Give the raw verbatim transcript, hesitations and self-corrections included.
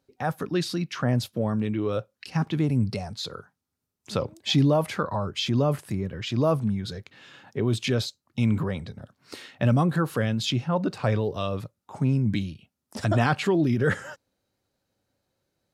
effortlessly transformed into a captivating dancer. So she loved her art. She loved theater. She loved music. It was just ingrained in her. And among her friends, she held the title of Queen Bee, a natural leader